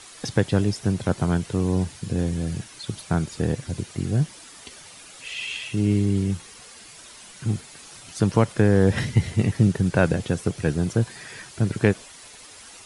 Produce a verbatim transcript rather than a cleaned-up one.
specialist în tratamentul de substanțe adictive și sunt foarte încântat de această prezență, pentru că